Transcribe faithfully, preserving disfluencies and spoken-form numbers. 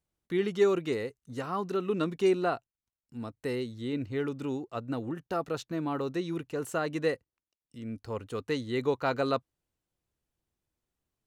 ಪೀಳಿಗೆಯೋರ್ಗೆ ಯಾವ್ದ್ರಲ್ಲೂ ನಂಬ್ಕೆ ಇಲ್ಲ ಮತ್ತೆ ಏನ್ ಹೇಳುದ್ರೂ ಅದ್ನ ಉಲ್ಟಾ ಪ್ರಶ್ನೆ ಮಾಡೋದೇ ಇವ್ರ್ ಕೆಲ್ಸ ಆಗಿದೆ, ಇಂಥೋರ್ ಜೊತೆ ಏಗೋಕ್ಕಾಗಲ್ಲ.